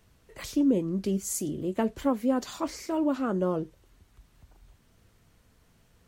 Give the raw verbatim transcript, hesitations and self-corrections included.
gallu mynd dydd Sul i gael profiad hollol wahanol.